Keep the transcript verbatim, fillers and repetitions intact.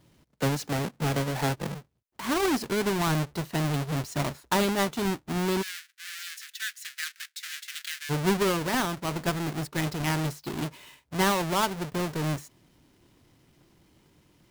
those might not ever happen. How is Erdogan defending himself? I imagine many millions of Turks have now put two and two together. We were around while the government was granting amnesty. Now a lot of the buildings